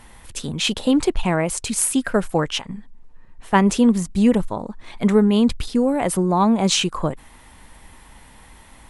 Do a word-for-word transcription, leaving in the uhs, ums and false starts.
She came to Paris to seek her fortune. Fantine was beautiful and remained pure as long as she could.